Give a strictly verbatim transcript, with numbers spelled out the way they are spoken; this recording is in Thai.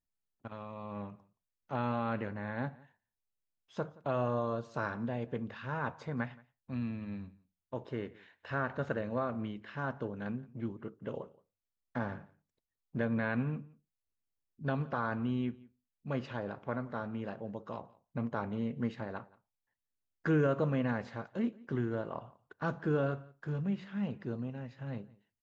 เอ่อเอ่อเดี๋ยวนะสักเอ่อสารใดเป็นธาตุใช่ไหมอืมโอเคธาตุก็แสดงว่ามีธาตุตัวนั้นอยู่โดดๆอ่าดังนั้นน้ำตาลนี่ไม่ใช่ละเพราะน้ำตาลมีหลายองค์ประกอบน้ำตาลนี่ไม่ใช่ละเกลือก็ไม่น่าใช่เอ้ยเกลือเหรออ่ะเกลือเกลือไม่ใช่เกลือไม่น่าใช่